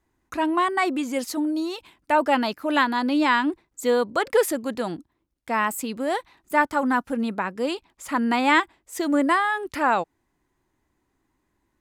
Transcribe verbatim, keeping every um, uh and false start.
अख्रांमा नायबिजिरसंनि दावगानायखौ लानानै आं जोबोद गोसो गुदुं! गासैबो जाथावनाफोरनि बागै सान्नाया सोमोनांथाव!